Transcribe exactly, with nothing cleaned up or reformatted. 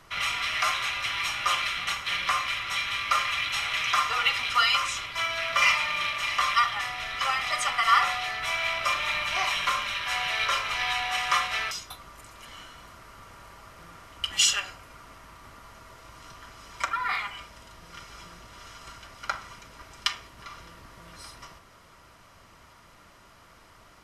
Nobody complains? Uh-uh. You want to put something on? Yeah. I shouldn't. Come on.